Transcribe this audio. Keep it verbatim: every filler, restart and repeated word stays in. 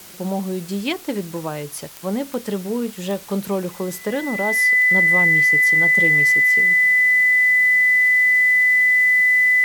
допомогою дієти відбувається, вони потребують вже контролю холестерину раз на два місяці, на три місяці.